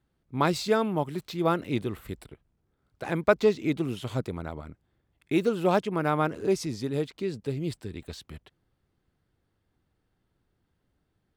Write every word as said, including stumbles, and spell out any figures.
ماہ سیام مۄکلِتھ چھِ یِوان عید الفطر تہٕ امہِ پتہٕ چھِ أسۍ عید الاضحی تہِ مناوان عید الاضحی چھِ مناوان أسۍ ذی الحج کِس دٔہمِس تٲریٖخس پٮ۪ٹھ